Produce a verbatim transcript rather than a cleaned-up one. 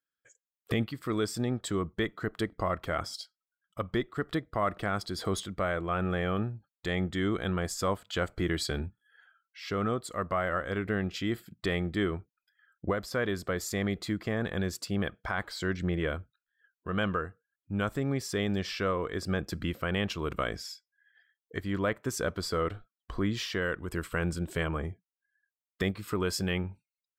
Thank you for listening to a Bit Cryptic podcast. A Bit Cryptic podcast is hosted by Alain Leon, Dang Du, and myself, Jeff Peterson. Show notes are by our editor-in-chief, Dang Du. Website is by Sammy Toucan and his team at Pack Surge Media. Remember, nothing we say in this show is meant to be financial advice. If you like this episode, please share it with your friends and family. Thank you for listening.